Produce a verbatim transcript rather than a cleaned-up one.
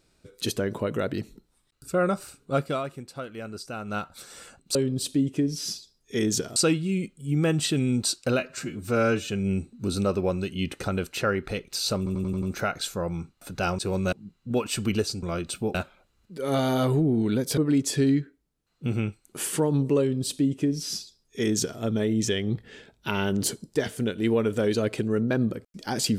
just don't quite grab you. Fair enough. Okay, I can totally understand that. Zone speakers is... Uh, so you, you mentioned Electric Version was another one that you'd kind of cherry-picked some tracks from for Down to on there. What should we listen to loads? What? Uh, ooh, let's probably two. Mm-hmm. From Blown Speakers is amazing, and definitely one of those I can remember actually